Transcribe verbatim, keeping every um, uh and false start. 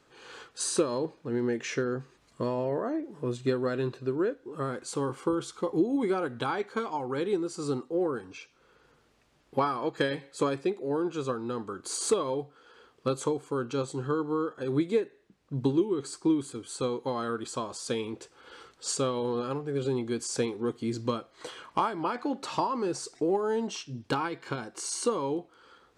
So let me make sure. All right, let's get right into the rip. All right, so our first card. Ooh, we got a die cut already, and this is an orange. Wow, okay. So I think oranges are numbered. So let's hope for a Justin Herbert. We get blue exclusive. So, oh, I already saw a Saint. So I don't think there's any good Saint rookies. But, all right, Michael Thomas orange die cut. So